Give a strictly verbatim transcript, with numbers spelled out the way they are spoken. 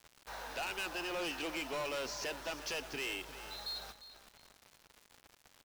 Damjan Danilović, drugi gol, sedam četiri.